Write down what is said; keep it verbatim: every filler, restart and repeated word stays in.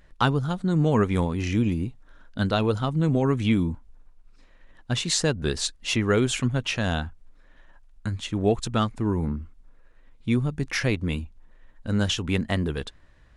I will have no more of your Julie, and I will have no more of you." As she said this, she rose from her chair, and she walked about the room. "You have betrayed me, and there shall be an end of it.